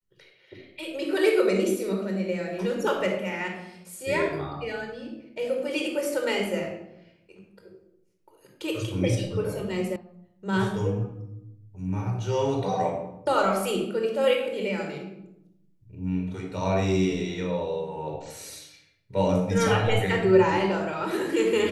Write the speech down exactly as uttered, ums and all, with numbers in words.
E mi collego benissimo con i leoni, non so perché, sia Sì, con ma i leoni e con quelli di questo mese. E c q che che questo mese segno questo cos'è? mese? Maggio? Questo maggio, Toro. Toro, sì, con i tori e con i leoni. Mm, coi tori io, boh, Sono una diciamo che pescatura, eh, loro.